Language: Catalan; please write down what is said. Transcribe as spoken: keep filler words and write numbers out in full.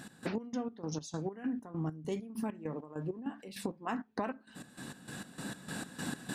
Alguns autors asseguren que el mantell inferior de la Lluna és format per